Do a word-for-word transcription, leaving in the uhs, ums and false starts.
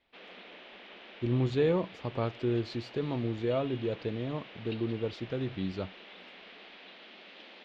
Il museo fa parte del sistema museale di Ateneo dell'Università di Pisa.